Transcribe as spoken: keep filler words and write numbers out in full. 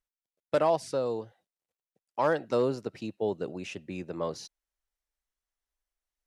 But also, aren't those the people that we should be the most